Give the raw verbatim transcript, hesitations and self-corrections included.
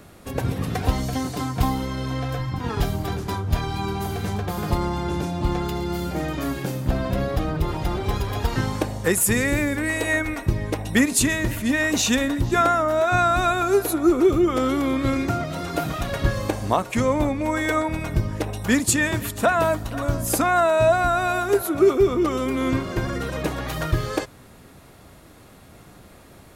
Esirim bir çift yeşil gözünün, mahkumuyum bir çift tatlı sözünün.